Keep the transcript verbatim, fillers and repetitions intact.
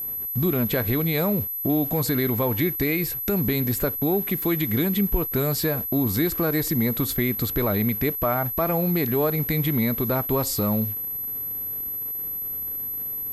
Durante a reunião, o conselheiro Valdir Teis também destacou que foi de grande importância os esclarecimentos feitos pela M T Par para um melhor entendimento da atuação.